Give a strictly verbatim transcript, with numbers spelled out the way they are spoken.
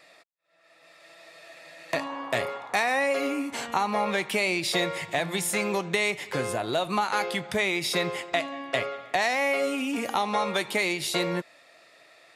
Hey, I'm on vacation every single day, cause I love my occupation. Hey, hey, hey, I'm on vacation.